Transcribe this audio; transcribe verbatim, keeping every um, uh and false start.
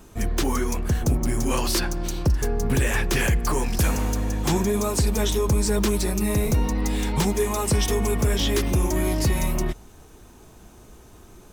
И пойлом убивался, бля, да о ком там? Убивал себя, чтобы забыть о ней. Убивался, чтобы прожить новый день.